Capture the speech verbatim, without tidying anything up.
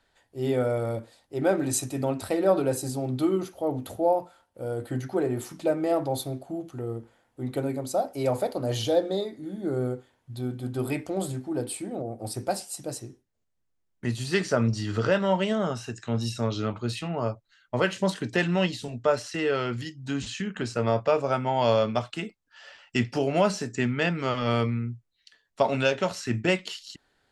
Et, euh, et même, les- c'était dans le trailer de la saison deux je crois, ou trois euh, que du coup, elle allait foutre la merde dans son couple, euh, ou une connerie comme ça. Et en fait, on n'a jamais eu euh, de, de, de réponse du coup là-dessus. On ne sait pas ce qui s'est passé. Mais tu sais que ça me dit vraiment rien, hein, cette Candice, hein. J'ai l'impression. euh, En fait, je pense que tellement ils sont passés euh, vite dessus que ça m'a pas vraiment euh, marqué. Et pour moi, c'était même. euh, Enfin, on est d'accord, c'est Beck